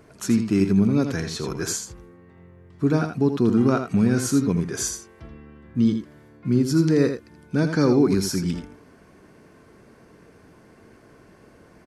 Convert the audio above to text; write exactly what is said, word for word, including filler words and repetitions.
ついているものが対象です。プラボトルは燃やすゴミです。に、水で中をゆすぎ